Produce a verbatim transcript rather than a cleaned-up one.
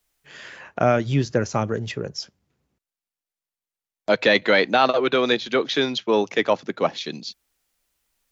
uh, use their cyber insurance. Okay, great. Now that we're done with the introductions, we'll kick off with the questions.